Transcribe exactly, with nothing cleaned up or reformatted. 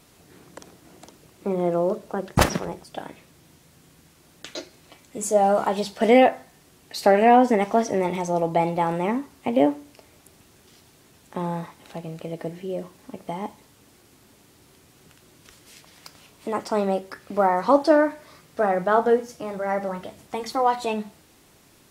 And it'll look like this when it's done. And so I just put it, started out as a necklace, and then it has a little bend down there, I do. Uh, if I can get a good view, like that. And that's how you make briar halter, briar bell boots, and briar blankets. Thanks for watching.